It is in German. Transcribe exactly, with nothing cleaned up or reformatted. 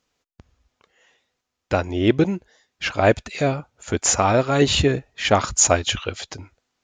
Daneben schreibt er für zahlreiche Schachzeitschriften.